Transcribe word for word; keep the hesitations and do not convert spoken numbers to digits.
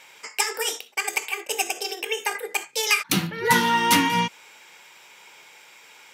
Come quick! Dapat tekan kita killing grito to tequila!